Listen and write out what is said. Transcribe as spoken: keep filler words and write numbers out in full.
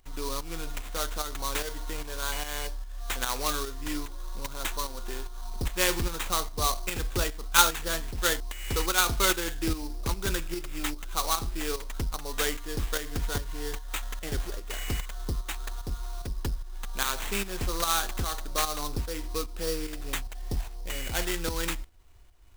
do it. I'm going to start talking about everything that I had and I want to review. We're going to have fun with this. Today we're going to talk about Interplay from Alexandria Fragrance. So without further ado, I'm going to give you how I feel. I'm going to rate this fragrance right here, Interplay, guys. Now I've seen this a lot, talked about on the Facebook page, and, and I didn't know any